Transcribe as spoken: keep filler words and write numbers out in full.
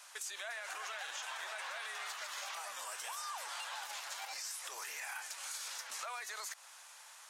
Себя и окружающих, и так далее, и так далее. Ай, молодец. История. Давайте расскажем.